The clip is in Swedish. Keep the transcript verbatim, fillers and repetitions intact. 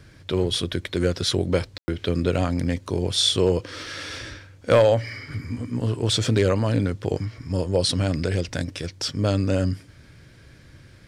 Och så tyckte vi att det såg bättre ut under Rangnick. Och så, ja, och, och så funderar man ju nu på vad, vad som händer helt enkelt. Men... Eh,